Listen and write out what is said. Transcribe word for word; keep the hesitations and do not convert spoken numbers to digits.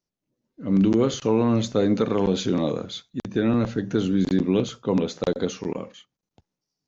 Ambdues solen estar interrelacionades i tenen efectes visibles com les taques solars.